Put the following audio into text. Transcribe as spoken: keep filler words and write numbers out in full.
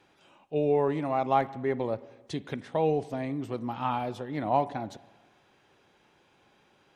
Or, you know, I'd like to be able to, to control things with my eyes, or, you know, all kinds of